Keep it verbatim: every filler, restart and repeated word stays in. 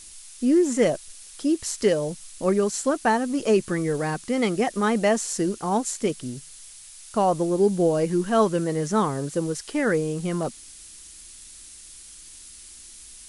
You zip, keep still, or you'll slip out of the apron you're wrapped in and get my best suit all sticky," called the little boy who held him in his arms and was carrying him up